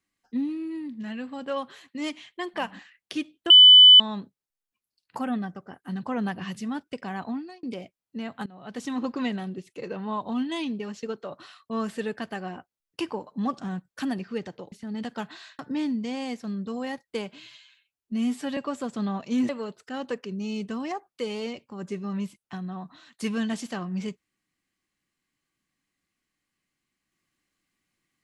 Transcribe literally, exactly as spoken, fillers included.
うーん、なるほど。ね、なんかきっとコロナとかあのコロナが始まってからオンラインでね、あの私も含めなんですけれども、オンラインでお仕事をする方が結構もあかなり増えたとですよね。だから面でそのどうやってね、それこそそのインスタグラムを使うときにどうやってこう自分を見せあの自分らしさを見せ